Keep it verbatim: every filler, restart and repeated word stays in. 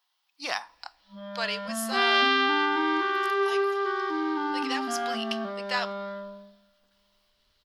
Yeah. But it was, uh, like, like, that was bleak. Like, that,